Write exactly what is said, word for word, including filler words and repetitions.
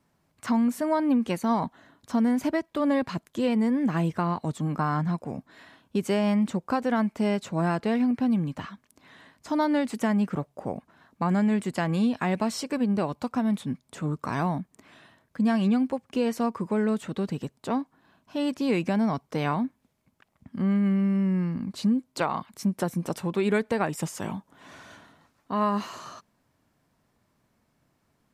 정승원님께서 저는 세뱃돈을 받기에는 나이가 어중간하고 이젠 조카들한테 줘야 될 형편입니다. 천 원을 주자니 그렇고 만 원을 주자니 알바 시급인데 어떻게 하면 주, 좋을까요? 그냥 인형 뽑기에서 그걸로 줘도 되겠죠? 헤이디 의견은 어때요? 음, 진짜, 진짜, 진짜 저도 이럴 때가 있었어요. 아,